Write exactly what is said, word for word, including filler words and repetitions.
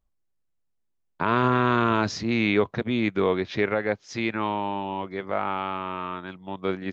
Ah, sì, ho capito che c'è il ragazzino che va nel mondo degli